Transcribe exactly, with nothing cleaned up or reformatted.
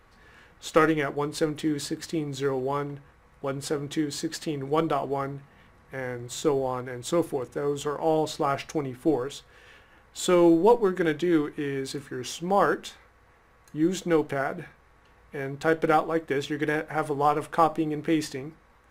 starting at one seventy-two dot sixteen dot zero one, one seventy-two dot sixteen dot one dot one, and so on and so forth. Those are all slash twenty-fours. So what we're going to do is, if you're smart, use Notepad and type it out like this. You're going to have a lot of copying and pasting.